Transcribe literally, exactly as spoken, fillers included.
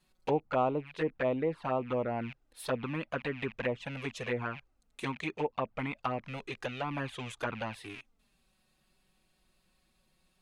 ਉਹ ਕਾਲਜ ਦੇ ਪਹਿਲੇ ਸਾਲ ਦੌਰਾਨ ਸਦਮੇ ਅਤੇ ਡਿਪਰੈਸ਼ਨ ਵਿੱਚ ਰਿਹਾ ਕਿਉਂਕਿ ਉਹ ਆਪਣੇ ਆਪ ਨੂੰ ਇਕੱਲਾ ਮਹਿਸੂਸ ਕਰਦਾ ਸੀ।